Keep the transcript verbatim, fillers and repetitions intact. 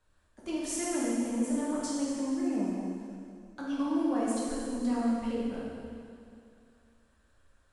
I think of so many things and I want to make them real. And the only way is to put them down on paper.